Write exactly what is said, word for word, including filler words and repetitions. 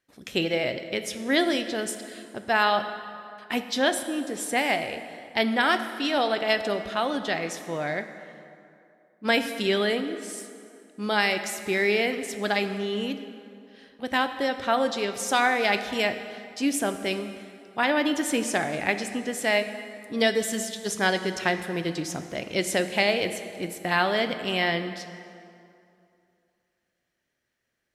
complicated. It's really just about, I just need to say and not feel like I have to apologize for my feelings, my experience, what I need, without the apology of, sorry, I can't do something. Why do I need to say sorry? I just need to say, you know, this is just not a good time for me to do something. It's okay, it's it's valid, and